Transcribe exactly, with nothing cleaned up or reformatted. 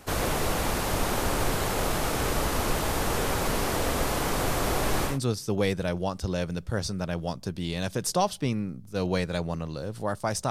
With the way that I want to live and the person that I want to be. And if it stops being the way that I want to live, or if I stop